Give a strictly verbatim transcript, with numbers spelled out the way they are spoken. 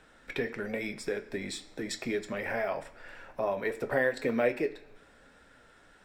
particular needs that these these kids may have. Um, if the parents can make it,